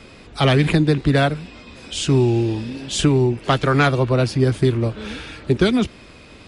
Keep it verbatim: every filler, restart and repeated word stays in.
a la Virgen del Pilar su, su patronazgo, por así decirlo. Entonces nos